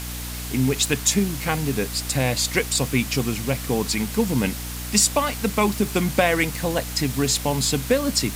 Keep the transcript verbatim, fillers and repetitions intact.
in which the two candidates tear strips off each other's records in government, despite the both of them bearing collective responsibility